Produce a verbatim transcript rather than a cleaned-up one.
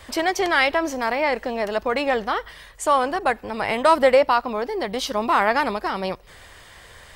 சின்ன சின்ன ஐட்டம்ஸ் நிறைய இருக்குங்க இதில் பொடிகள் தான் ஸோ வந்து பட் நம்ம எண்ட் ஆஃப் த டே பார்க்கும்பொழுது இந்த டிஷ் ரொம்ப அழகாக நமக்கு அமையும்